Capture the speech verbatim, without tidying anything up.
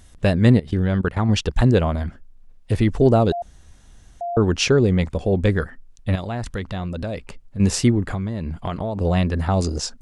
That minute he remembered how much depended on him. If he pulled out, it would surely make the hole bigger, and at last break down the dike, and the sea would come in on all the land and houses.